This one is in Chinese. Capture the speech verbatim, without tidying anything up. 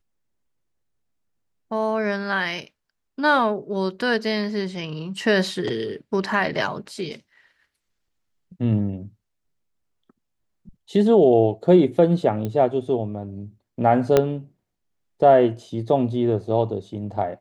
哦，原来，那我对这件事情确实不太了解。嗯，其实我可以分享一下，就是我们男生在骑重机的时候的心态。